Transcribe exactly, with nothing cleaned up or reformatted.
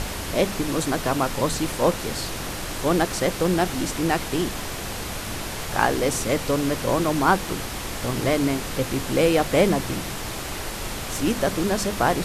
έτοιμος να καμακώσει φώκες, φώναξε τον να βγει στην ακτή. Κάλεσέ τον με το όνομά του, τον λένε επιπλέει απέναντι. Ζήτα του να σε πάρει